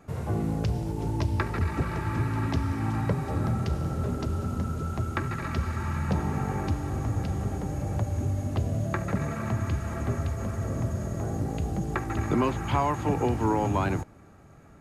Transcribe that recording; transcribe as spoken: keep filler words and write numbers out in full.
The most powerful overall line of